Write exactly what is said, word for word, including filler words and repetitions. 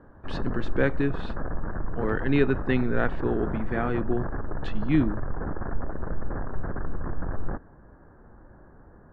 and perspectives, or any other thing that I feel will be valuable to you,